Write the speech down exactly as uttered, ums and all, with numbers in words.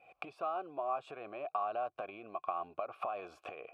کسان معاشرے میں اعلیٰ ترین مقام پر فائز تھے۔